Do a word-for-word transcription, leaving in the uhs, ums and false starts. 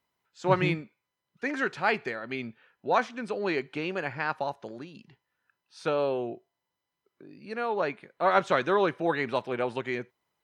So, mm-hmm. I mean, things are tight there. I mean, Washington's only a game and a half off the lead. So, you know, like, or, I'm sorry, they're only four games off the lead. I was looking at